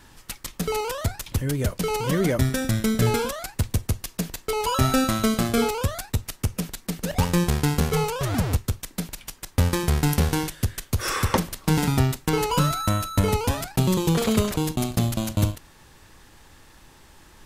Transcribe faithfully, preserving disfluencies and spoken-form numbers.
Here we go. Here we go.